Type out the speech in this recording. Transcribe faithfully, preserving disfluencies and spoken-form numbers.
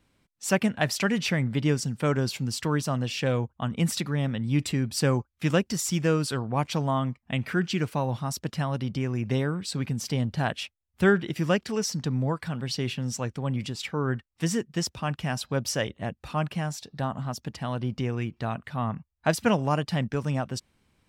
Second, I've started sharing videos and photos from the stories on this show on Instagram and YouTube, so if you'd like to see those or watch along, I encourage you to follow Hospitality Daily there so we can stay in touch. Third, if you'd like to listen to more conversations like the one you just heard, visit this podcast website at podcast dot hospitality daily dot com. I've spent a lot of time building out this